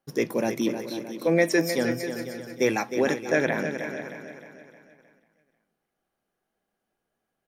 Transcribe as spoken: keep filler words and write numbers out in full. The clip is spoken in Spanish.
decorativos, con excepción de la puerta grande.